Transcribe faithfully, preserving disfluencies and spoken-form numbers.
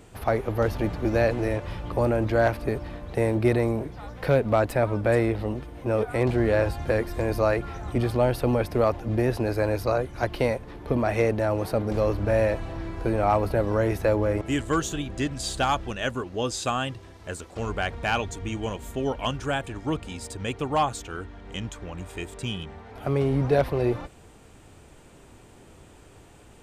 Fight adversity through that, and then going undrafted, then getting cut by Tampa Bay from, you know, injury aspects, and it's like you just learn so much throughout the business, and it's like I can't put my head down when something goes bad, because, you know, I was never raised that way. The adversity didn't stop when Everett was signed, as the cornerback battled to be one of four undrafted rookies to make the roster in twenty fifteen. I mean, you definitely